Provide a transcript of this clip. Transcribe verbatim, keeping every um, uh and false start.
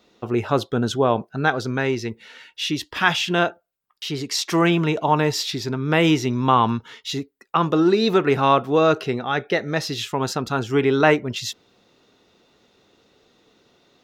lovely husband as well. And that was amazing. She's passionate. She's extremely honest. She's an amazing mum. She's unbelievably hardworking. I get messages from her sometimes really late when she's